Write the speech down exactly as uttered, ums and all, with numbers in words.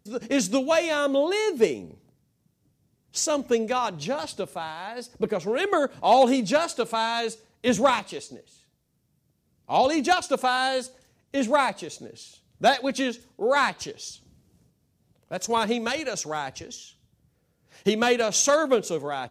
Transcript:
Is the way I'm living something God justifies? Because remember, all He justifies is righteousness. All He justifies is righteousness. That which is righteous. That's why He made us righteous. He made us servants of righteousness.